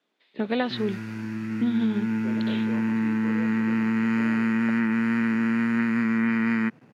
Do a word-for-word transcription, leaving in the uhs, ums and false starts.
Creo que el azul. Uh-huh.